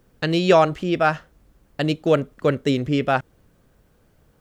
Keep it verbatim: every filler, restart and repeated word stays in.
อันนี้ย้อนพี่ปะอันนี้กวนกวนตีนพี่ปะ